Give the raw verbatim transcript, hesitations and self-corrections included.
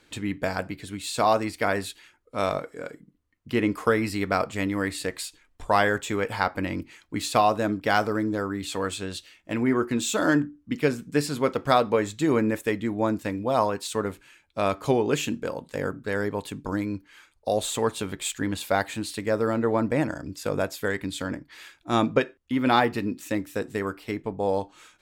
to be bad because we saw these guys uh, getting crazy about January sixth prior to it happening. We saw them gathering their resources, and we were concerned because this is what the Proud Boys do. And if they do one thing well, it's sort of a coalition build. They're they're able to bring all sorts of extremist factions together under one banner. And so that's very concerning. Um, but even I didn't think that they were capable